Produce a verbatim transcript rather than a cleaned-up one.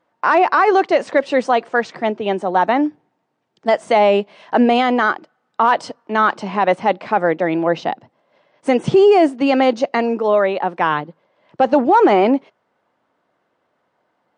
I, I looked at scriptures like First Corinthians eleven that say a man not ought not to have his head covered during worship, since he is the image and glory of God. But the woman